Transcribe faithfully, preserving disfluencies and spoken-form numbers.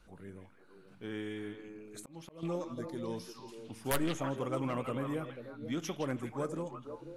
ocurrido. Eh, estamos hablando de que los usuarios han otorgado una nota media de ocho coma cuarenta y cuatro